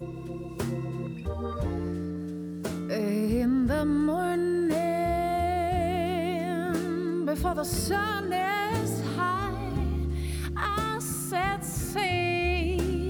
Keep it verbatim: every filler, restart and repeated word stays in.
In the morning, before the sun is high, I set sail